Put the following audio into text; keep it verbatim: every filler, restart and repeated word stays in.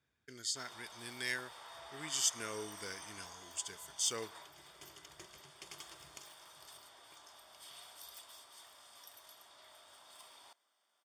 and it's not written in there, but we just know that, you know, it was different. So